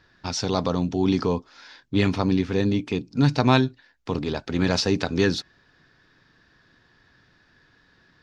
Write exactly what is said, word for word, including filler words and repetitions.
hacerla para un público bien family friendly, que no está mal, porque las primeras seis también